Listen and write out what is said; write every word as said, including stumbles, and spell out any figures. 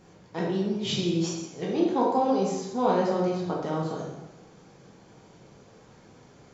I mean she's I mean Hong-Kong is more or less all these hotels what